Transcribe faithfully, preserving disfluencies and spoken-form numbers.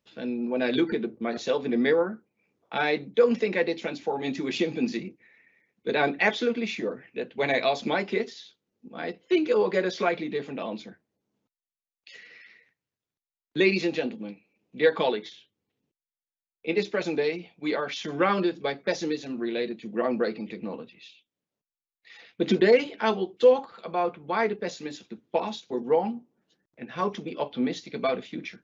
And when I look at myself in the mirror, I don't think I did transform into a chimpanzee, but I'm absolutely sure that when I ask my kids, I think I will get a slightly different answer. Ladies and gentlemen, dear colleagues, in this present day, we are surrounded by pessimism related to groundbreaking technologies. But today I will talk about why the pessimists of the past were wrong and how to be optimistic about the future.